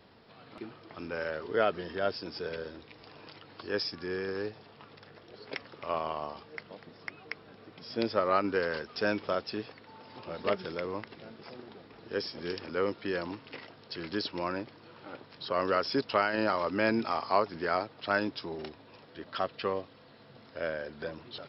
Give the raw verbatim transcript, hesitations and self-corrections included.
And uh, we have been here since uh, yesterday, uh, since around uh, ten thirty, or about eleven, yesterday, eleven p m till this morning. So we are still trying, our men are out there trying to recapture uh, them.